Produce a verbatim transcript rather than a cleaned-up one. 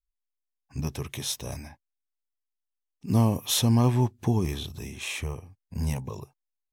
до Туркестана. Но самого поезда еще не было.